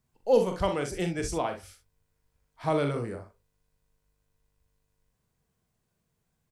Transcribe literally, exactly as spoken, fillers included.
overcomers in this life. Hallelujah.